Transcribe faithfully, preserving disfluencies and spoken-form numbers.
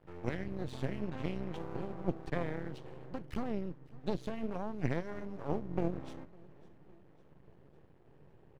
wearing the same jeans filled with tears, but clean, the same long hair and old boots.